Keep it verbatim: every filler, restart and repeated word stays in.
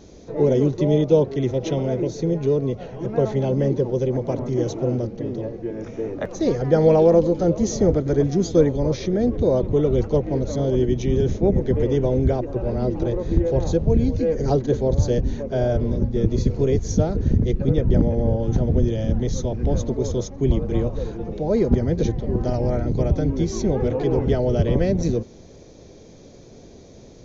Ora gli ultimi ritocchi li facciamo nei prossimi giorni e poi finalmente potremo partire a sprombattuto. Sì, abbiamo lavorato tantissimo per dare il giusto riconoscimento a quello che è il Corpo Nazionale dei Vigili del Fuoco, che vedeva un gap con altre forze politiche, altre forze ehm, di, di sicurezza, e quindi abbiamo diciamo, come dire, messo a posto questo squilibrio. Poi ovviamente c'è da lavorare ancora tantissimo perché dobbiamo dare i mezzi.